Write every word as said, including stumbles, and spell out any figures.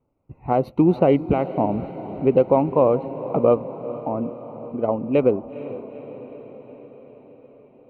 has two side platforms with a concourse above on ground level.